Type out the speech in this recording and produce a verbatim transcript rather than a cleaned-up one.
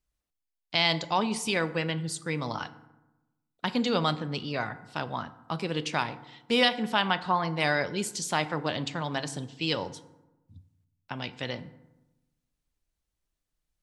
and all you see are women who scream a lot. I can do a month in the E R if I want. I'll give it a try. Maybe I can find my calling there, or at least decipher what internal medicine field I might fit in.